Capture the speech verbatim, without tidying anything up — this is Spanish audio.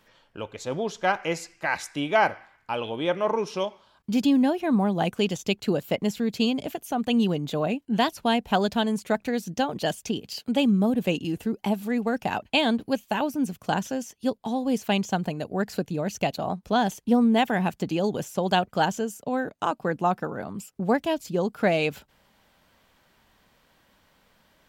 Lo que se busca es castigar al gobierno ruso. Did you know you're more likely to stick to a fitness routine if it's something you enjoy? That's why Peloton instructors don't just teach. They motivate you through every workout. And with thousands of classes, you'll always find something that works with your schedule. Plus, you'll never have to deal with sold-out classes or awkward locker rooms. Workouts you'll crave.